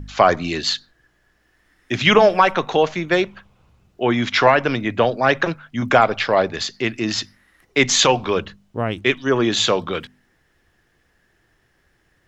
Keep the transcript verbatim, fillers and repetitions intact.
five years. If you don't like a coffee vape, or you've tried them and you don't like them, you got to try this. It is, it's so good. Right. It really is so good.